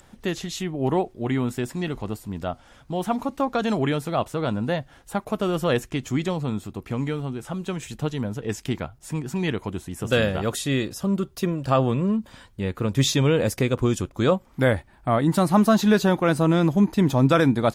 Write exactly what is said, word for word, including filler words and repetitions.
십 대 칠십오로 오리온스의 승리를 거뒀습니다. 뭐 삼 쿼터까지는 오리온스가 앞서갔는데 사 쿼터 돼서 에스케이 주희정 선수 또 변기훈 선수의 삼 점 슛이 터지면서 에스케이가 승, 승리를 거둘 수 있었습니다. 네, 역시 선두팀다운 예, 그런 뒷심을 에스케이가 보여줬고요. 네, 어, 인천 삼산 실내체육관에서는 홈팀 전자랜드가